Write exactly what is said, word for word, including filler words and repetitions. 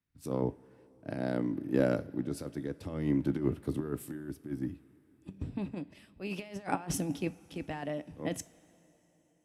So, um, yeah, we just have to get time to do it because we're fierce busy. Well, you guys are awesome. Keep keep at it. Oh. It's